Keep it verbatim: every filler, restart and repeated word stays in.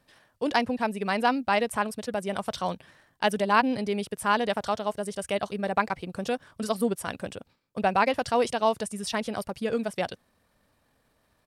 Und einen Punkt haben sie gemeinsam, beide Zahlungsmittel basieren auf Vertrauen. Also der Laden, in dem ich bezahle, der vertraut darauf, dass ich das Geld auch eben bei der Bank abheben könnte und es auch so bezahlen könnte. Und beim Bargeld vertraue ich darauf, dass dieses Scheinchen aus Papier irgendwas wert ist.